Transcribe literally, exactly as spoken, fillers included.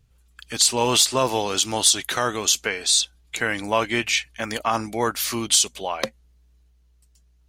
Its lowest level is mostly cargo space, carrying luggage and the onboard food supply.